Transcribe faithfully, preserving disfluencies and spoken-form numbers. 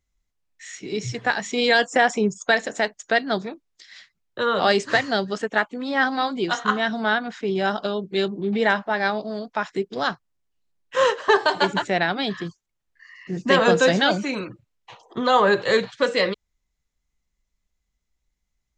Se, se, tá, se ela disser assim, espere, espere, espere não, viu? Ó, Ah, espere não, você trata de me arrumar um dia. Se não me arrumar, meu filho, eu, eu, eu me virar pra pagar um, um particular. Porque, sinceramente, não tem não, eu tô condições, tipo não. assim. Não, eu, eu, tipo assim, a